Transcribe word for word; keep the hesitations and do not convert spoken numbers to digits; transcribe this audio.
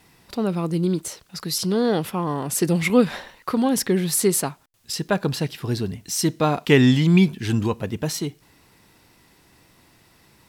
important d'avoir des limites. Parce que sinon, enfin, c'est dangereux. Comment est-ce que je sais ça ? C'est pas comme ça qu'il faut raisonner. C'est pas quelle limite je ne dois pas dépasser.